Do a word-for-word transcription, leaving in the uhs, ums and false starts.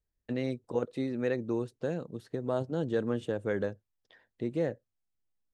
मैंने एक और चीज, मेरा एक दोस्त है उसके पास ना जर्मन शेफर्ड है। ठीक है।